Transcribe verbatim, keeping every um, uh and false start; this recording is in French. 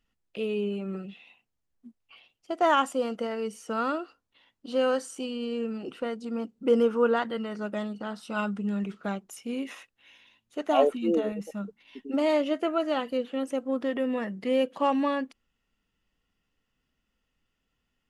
Et hum, c'était assez intéressant. J'ai aussi hum, fait du mé- bénévolat dans des organisations à but non lucratif. C'était Ah, assez ok. intéressant. Mais je te posais la question, c'est pour te demander comment